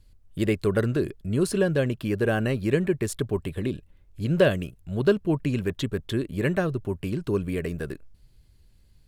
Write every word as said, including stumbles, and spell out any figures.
இதைத் தொடர்ந்து நியூசிலாந்து அணிக்கு எதிரான இரண்டு டெஸ்ட் போட்டிகளில் இந்த அணி முதல் போட்டியில் வெற்றி பெற்று இரண்டாவது போட்டியில் தோல்வியடைந்தது.